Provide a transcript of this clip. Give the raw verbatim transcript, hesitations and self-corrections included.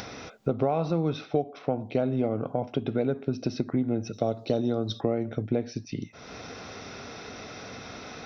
The browser was forked from Galeon after developers' disagreements about Galeon's growing complexity.